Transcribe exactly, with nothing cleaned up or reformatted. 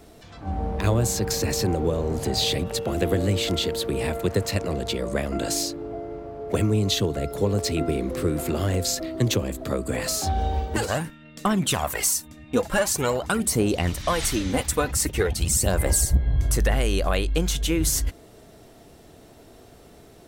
Our success in the world is shaped by the relationships we have with the technology around us. When we ensure their quality, we improve lives and drive progress. Hello, I'm Jarvis, your personal O T and I T network security service. Today I introduce